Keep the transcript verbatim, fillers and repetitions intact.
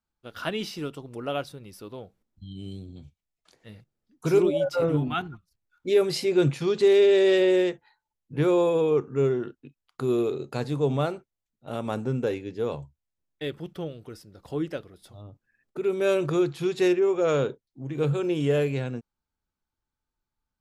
그러니까 가니쉬로 조금 올라갈 수는 있어도 음. 네, 주로 이 그러면 재료만 이 음식은 주재료를 그 가지고만 아, 만든다 이거죠? 네, 보통 그렇습니다. 거의 다 그렇죠. 아, 그러면 그 주재료가 우리가 흔히 이야기하는